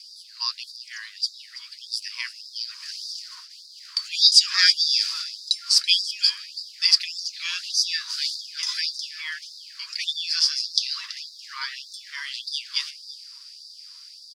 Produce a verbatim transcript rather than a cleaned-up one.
bonding areas where you can use the hammer to them in. We also have the, uh, speaking of, these can look good as you know, like, you know, right here. You can use this as a tool to dry areas you keep getting.